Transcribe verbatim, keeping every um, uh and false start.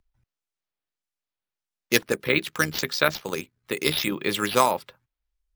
If the page prints successfully, the issue is resolved.